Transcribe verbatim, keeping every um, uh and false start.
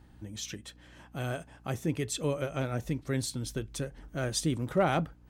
Street. Uh, I think it's, or, uh, and I think, for instance, that uh, uh, Stephen Crabb